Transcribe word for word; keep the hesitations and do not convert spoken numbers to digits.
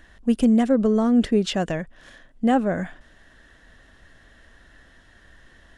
We can never belong to each other. Never.